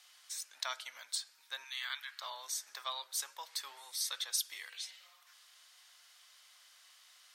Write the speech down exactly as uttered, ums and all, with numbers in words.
document the Neanderthals developed simple tools such as spears.